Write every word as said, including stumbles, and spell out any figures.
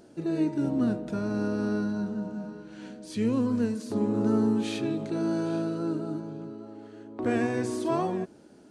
Rei de matar, se o lenço não chegar, peço ao